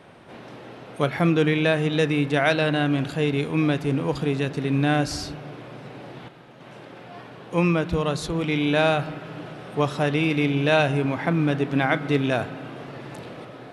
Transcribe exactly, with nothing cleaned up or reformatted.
والحمد لله الذي جعلنا من خير أمة أخرجت للناس، أمة رسول الله وخليل الله محمد بن عبد الله